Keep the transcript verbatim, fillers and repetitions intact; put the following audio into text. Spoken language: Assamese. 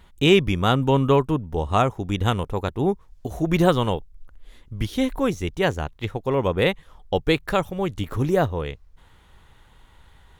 এই বিমানবন্দৰটোত বহাৰ সুবিধা নথকাটো অসুবিধাজনক, বিশেষকৈ যেতিয়া যাত্ৰীসকলৰ বাবে অপেক্ষাৰ সময় দীঘলীয়া হয়।